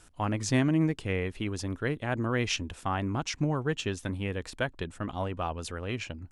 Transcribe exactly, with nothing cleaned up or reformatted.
On examining the cave, he was in great admiration to find much more riches than he had expected from Ali Baba's relation.